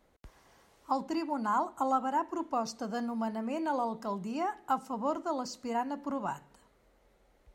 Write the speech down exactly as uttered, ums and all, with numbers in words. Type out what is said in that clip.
El tribunal elevarà proposta de nomenament a l'alcaldia a favor de l'aspirant aprovat.